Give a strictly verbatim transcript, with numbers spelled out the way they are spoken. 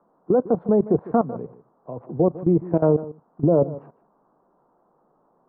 Let us make a summary of what we have learned